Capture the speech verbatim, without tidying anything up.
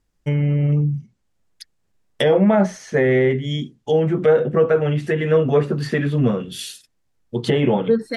Hum, é uma série onde o, pe- o protagonista ele não gosta dos seres humanos, o que é irônico.